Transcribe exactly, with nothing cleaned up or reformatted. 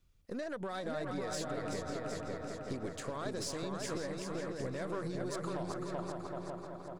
And then a bright idea struck him. He would try the same trick whenever he was caught.